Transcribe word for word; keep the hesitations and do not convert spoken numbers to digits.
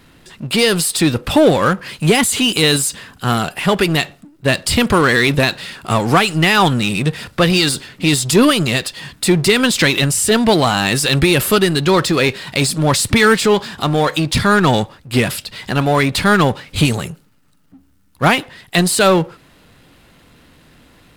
gives to the poor, yes, he is uh, helping that that temporary, that uh, right now need, but he is he is doing it to demonstrate and symbolize and be a foot in the door to a, a more spiritual, a more eternal gift, and a more eternal healing, right? And so